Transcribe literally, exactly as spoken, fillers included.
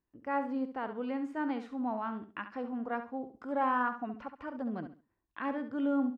गाज्रि टार्बुलेन्स जानाय समाव आं आखाइ हमग्राखौ गोरा हमथाबथारदोंमोन आरो गोलोम